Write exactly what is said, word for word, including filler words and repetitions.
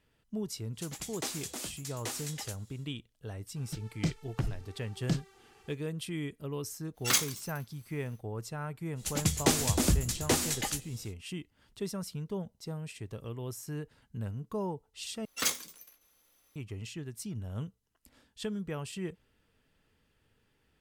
目前正迫切需要增强兵力来进行与乌克兰的战争。而根据俄罗斯国会下议院国家院官方网站张贴的资讯显示，这项行动将使得俄罗斯能够善用人事的技能。声明表示，